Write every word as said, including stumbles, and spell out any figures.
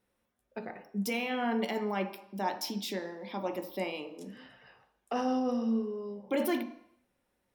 Okay. Dan and, like, that teacher have, like, a thing. Oh. But it's, like,